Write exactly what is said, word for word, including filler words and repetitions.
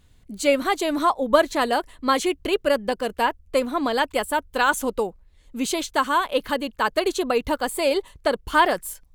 जेव्हा जेव्हा उबर चालक माझी ट्रीप रद्द करतात तेव्हा मला त्याचा त्रास होतो, विशेषतः एखादी तातडीची बैठक असेल तर फारच.